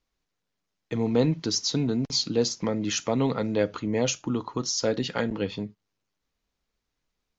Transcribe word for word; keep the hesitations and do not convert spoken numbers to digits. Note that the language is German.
Im Moment des Zündens lässt man die Spannung an der Primärspule kurzzeitig einbrechen.